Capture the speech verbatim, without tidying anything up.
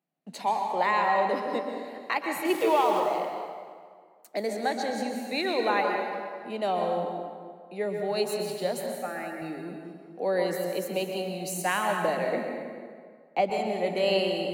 talk loud. I can see through all of that. And as much as you feel like, you know, your voice is justifying you or is, is making you sound better, at the end of the day,